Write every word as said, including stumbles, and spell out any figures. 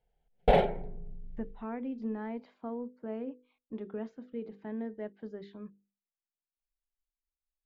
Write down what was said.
The party denied foul play and aggressively defended their position.